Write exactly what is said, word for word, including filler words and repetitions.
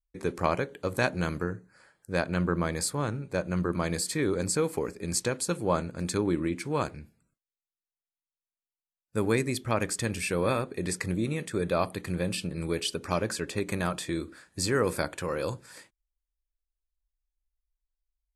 the product of that number, that number minus one, that number minus two, and so forth in steps of one until we reach one. The way these products tend to show up, it is convenient to adopt a convention in which the products are taken out to zero factorial